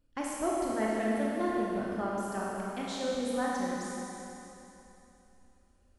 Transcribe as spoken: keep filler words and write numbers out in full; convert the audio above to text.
I spoke to my friends of nothing but Comstock, and showed his letters.